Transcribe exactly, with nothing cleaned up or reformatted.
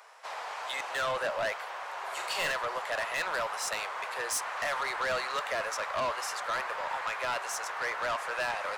you'd know that, like, you can't ever look at a handrail the same, because every rail you look at is like, oh, this is grindable, oh my god, this is a great rail for that, or